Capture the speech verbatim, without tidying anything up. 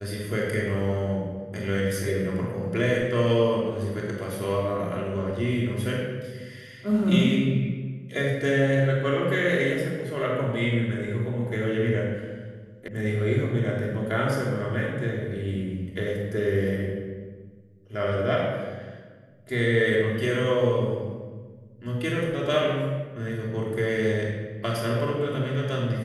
No sé si fue que no, que lo- él se eliminó por completo, no sé si fue que pasó a- algo allí, no sé. Ujú. Y este, recuerdo que ella se puso a hablar conmigo y me dijo como que, oye, mira, me dijo, hijo, mira, tengo cáncer nuevamente y este, la verdad que no quiero, no quiero tratarlo, me dijo, porque pasar por un tratamiento tan difícil